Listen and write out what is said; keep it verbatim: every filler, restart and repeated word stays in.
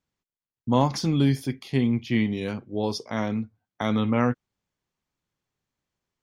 Martin Luther King Junior was an an American